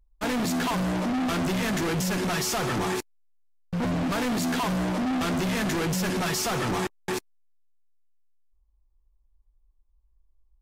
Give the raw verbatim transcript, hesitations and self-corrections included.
My name is Copper. I'm the android sent by Cyberlife. My name is Copper. I'm the android sent by Cyberlife.